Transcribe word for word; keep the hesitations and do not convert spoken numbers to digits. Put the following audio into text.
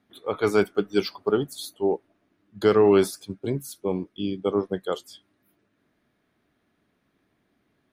оказать поддержку правительству, гароуэсским принципам и дорожной карте.